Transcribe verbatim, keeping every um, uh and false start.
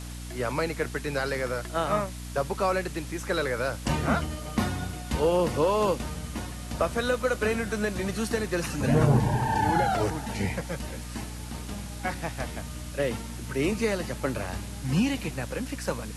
ఈ అమ్మాయిని ఇక్కడ పెట్టింది వాళ్ళే కదా, డబ్బు కావాలంటే దీన్ని తీసుకెళ్ళాలి కదా. ఓహో, బఫెల్లో కూడా బ్రెయిన్ ఉంటుందని నిన్ను చూస్తేనే తెలుస్తుంది. రేయ్, ఇప్పుడు ఏం చేయాలో చెప్పండి రా. మీరే కిడ్నాపర్ అని ఫిక్స్ అవ్వాలి.